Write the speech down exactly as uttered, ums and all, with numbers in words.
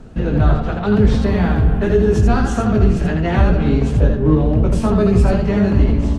enough to understand that it is not somebody's anatomies that rule, but somebody's identities.